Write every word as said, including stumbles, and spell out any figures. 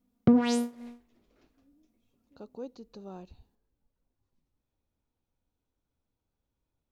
какой ты тварь